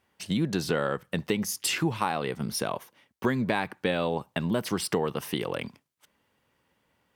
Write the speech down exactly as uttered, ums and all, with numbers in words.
you deserve and thinks too highly of himself. Bring back Bill, and let's restore the feeling.